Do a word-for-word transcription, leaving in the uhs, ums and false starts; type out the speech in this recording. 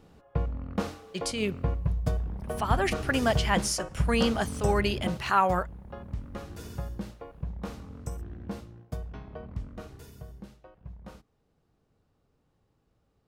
Two, fathers pretty much had supreme authority and power.